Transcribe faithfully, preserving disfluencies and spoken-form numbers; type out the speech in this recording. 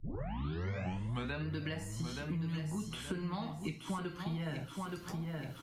Madame de Blacy, Madame de Blacy, une goutte seulement et point de prière, point de prière.